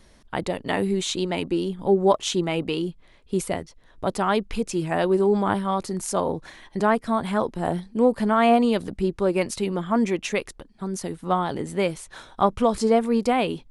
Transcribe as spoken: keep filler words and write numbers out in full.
"I don't know who she may be, or what she may be," he said, "but I pity her with all my heart and soul, and I can't help her, nor can I any of the people against whom a hundred tricks, but none so vile as this, are plotted every day.